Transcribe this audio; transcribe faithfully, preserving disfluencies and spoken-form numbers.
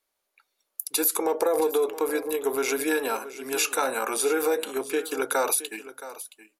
Dziecko ma prawo do odpowiedniego wyżywienia i mieszkania, rozrywek i opieki lekarskiej